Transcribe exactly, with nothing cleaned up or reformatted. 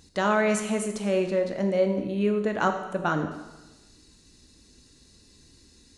Darius hesitated and then yielded up the bun.